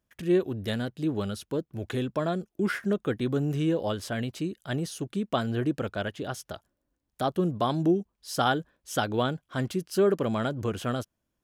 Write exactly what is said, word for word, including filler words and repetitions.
राश्ट्रीय उद्यानांतली वनस्पत मुखेलपणान उश्ण कटिबंधीय ओलसाणीची आनी सुकी पानझडी प्रकाराची आसता. तातूंत बांबू, साल, सागवान हांची चड प्रमाणांत भरसण आसता.